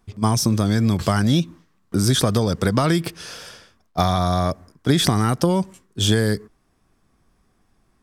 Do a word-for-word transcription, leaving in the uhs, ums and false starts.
Mal som tam jednu pani, zišla dole pre balík a prišla na to, že